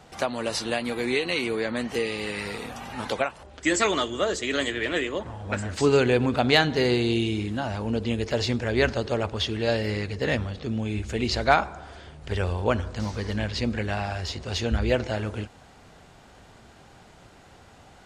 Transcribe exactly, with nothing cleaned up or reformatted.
Estamos el año que viene y obviamente nos tocará. ¿Tienes alguna duda de seguir el año que viene, Diego? Bueno, el fútbol es muy cambiante y nada, uno tiene que estar siempre abierto a todas las posibilidades que tenemos. Estoy muy feliz acá, pero bueno, tengo que tener siempre la situación abierta a lo que...